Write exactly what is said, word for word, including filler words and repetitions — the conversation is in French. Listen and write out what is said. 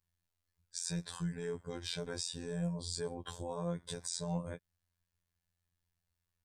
sept rue Léopold Chabassière, zéro trois quatre cents.